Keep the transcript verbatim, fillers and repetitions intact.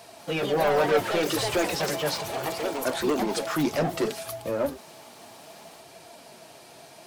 Of war, whether a preemptive strike is ever justified. Absolutely, it's preemptive, you know?